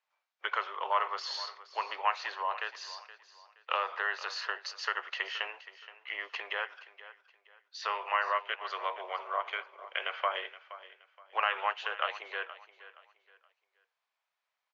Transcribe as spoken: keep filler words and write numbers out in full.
because a lot of us, when we launch these rockets, uh, there is a cert certification you can get. So my rocket was a level one rocket, and if I, when I launch it, I can get